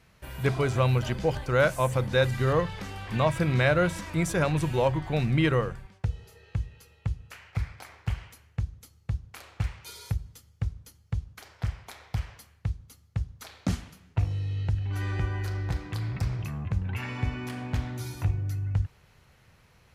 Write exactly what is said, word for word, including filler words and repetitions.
Depois vamos de Portrait of a Dead Girl, Nothing Matters e encerramos o bloco com Mirror.